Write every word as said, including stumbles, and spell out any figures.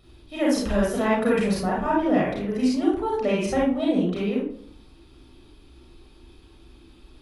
You don't suppose that I am going to risk my popularity with these Newport ladies by winning, do you?